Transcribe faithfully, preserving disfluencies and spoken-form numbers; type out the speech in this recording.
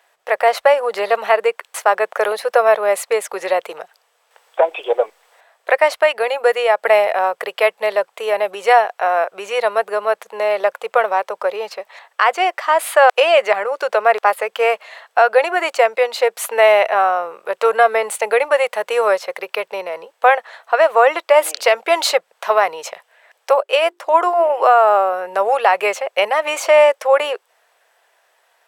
પ્રકાશભાઈ, હું જેલમ હાર્દિક સ્વાગત કરું છું તમારું એસબીએસ ગુજરાતીમાં. Thank you Jhelum. પ્રકાશભાઈ, ઘણી બધી આપણે ક્રિકેટને લગતી અને બીજા બીજી રમતગમતને લગતી પણ વાતો કરીએ છીએ. આજે ખાસ એ જાણવું હતું તમારી પાસે કે ઘણી બધી ચેમ્પિયનશિપ્સ ને ટુર્નામેન્ટ્સ ને ઘણી બધી થતી હોય છે ક્રિકેટની ને એની, પણ હવે વર્લ્ડ ટેસ્ટ ચેમ્પિયનશિપ થવાની છે, તો એ થોડું નવું લાગે છે. એના વિશે થોડી